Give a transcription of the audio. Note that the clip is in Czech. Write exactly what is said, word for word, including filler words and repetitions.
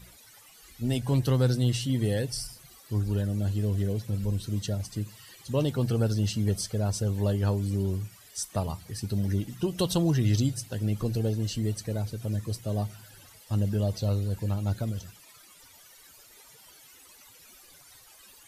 nejkontroverznější věc, to už bude jenom na Hero Hero, jsme v bonusové části, co byla nejkontroverznější věc, která se v Lighthouseu stala, jestli to může, to, to co můžeš říct, tak nejkontroverznější věc, která se tam jako stala a nebyla třeba jako na, na kameře.